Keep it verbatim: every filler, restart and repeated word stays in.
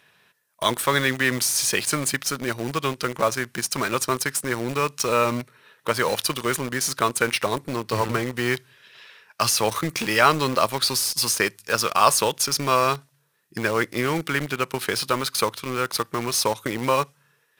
angefangen irgendwie im sechzehnten, siebzehnten Jahrhundert und dann quasi bis zum einundzwanzigsten Jahrhundert ähm, quasi aufzudröseln, wie ist das Ganze entstanden. Und da mhm. haben wir irgendwie auch Sachen gelernt und einfach so, so Set, also ein Satz ist mir in Erinnerung geblieben, der der Professor damals gesagt hat, und er hat gesagt, man muss Sachen immer